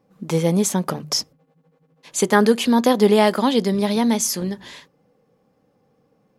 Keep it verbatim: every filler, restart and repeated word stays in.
des années cinquante. C'est un documentaire de Léa Grange et de Myriam Hassoun,